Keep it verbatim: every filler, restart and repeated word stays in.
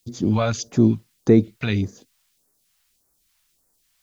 was to take place.